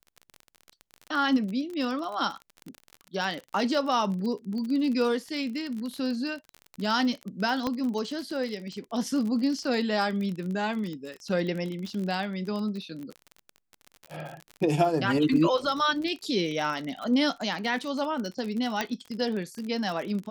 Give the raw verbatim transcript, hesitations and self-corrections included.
Yani bilmiyorum ama yani acaba bu bugünü görseydi bu sözü yani ben o gün boşa söylemişim. Asıl bugün söyler miydim der miydi? Söylemeliymişim der miydi onu düşündüm. Yani, yani çünkü o zaman ne ki yani ne yani gerçi o zaman da tabii ne var iktidar hırsı gene var